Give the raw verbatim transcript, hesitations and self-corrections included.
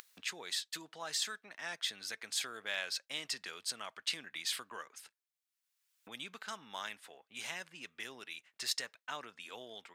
choice to apply certain actions that can serve as antidotes and opportunities for growth. When you become mindful, you have the ability to step out of the old